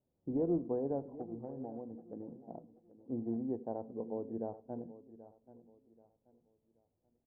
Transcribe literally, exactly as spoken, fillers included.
یه روز باید از خوبی‌های مامانش بنویسم. اینجوری یه طرف به قاضی رفتنه.